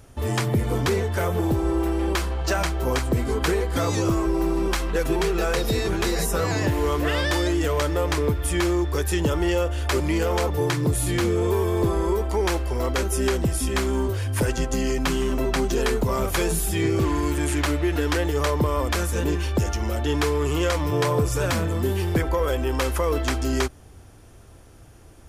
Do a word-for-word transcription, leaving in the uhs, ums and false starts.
We go make a move, jackpot, we go break a move. The good life, we go live some more. I'm not boy, you wanna move to continue me, only our bonus. Come on, Betty, and it's you. Fajidi, and you, Bujari, confess you. This is be the many home, that's any. Yet you might know him, more, me. People, and in my Fajidi.